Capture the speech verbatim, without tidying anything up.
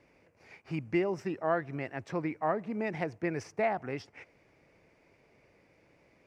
He builds the argument until the argument has been established.